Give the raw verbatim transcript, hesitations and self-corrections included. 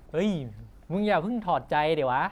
เฮ้ยมึงอย่าเพิ่งถอดใจเดี๋ยววะ